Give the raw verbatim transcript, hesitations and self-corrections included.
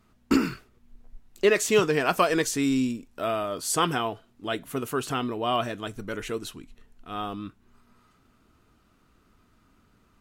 N X T on the other hand, I thought N X T uh, somehow, like for the first time in a while, had like the better show this week. Um,